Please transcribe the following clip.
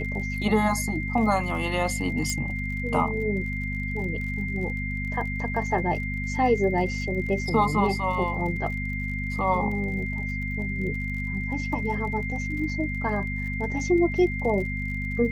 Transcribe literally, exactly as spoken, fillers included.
入れやすい、本棚には入れやすいですね。段、うんうん、確かにあのた高さがサイズが一緒ですもんね。そうそうそう、ほとんど。そう、うん、確かにあ確かにあ私もそうか。私も結構